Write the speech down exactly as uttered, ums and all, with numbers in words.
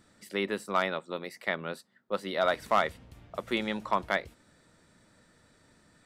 Its latest line of Lumix cameras was the L X five, a premium compact